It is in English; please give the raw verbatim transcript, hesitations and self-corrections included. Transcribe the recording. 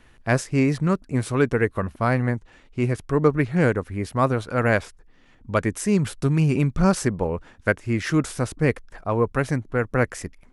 As he is not in solitary confinement, he has probably heard of his mother's arrest, but it seems to me impossible that he should suspect our present perplexity.